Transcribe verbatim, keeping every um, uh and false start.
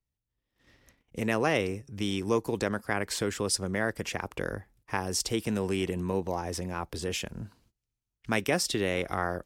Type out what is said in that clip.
In L A, the local Democratic Socialists of America chapter has taken the lead in mobilizing opposition. My guests today are